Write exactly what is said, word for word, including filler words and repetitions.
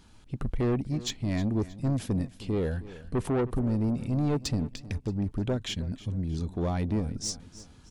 He prepared each hand with infinite care before permitting any attempt at the reproduction of musical ideas.